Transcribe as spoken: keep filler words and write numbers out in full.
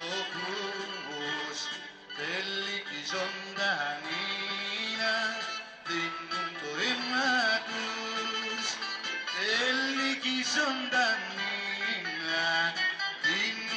Kumus teliki sondangina dinunto ematus teliki sondangina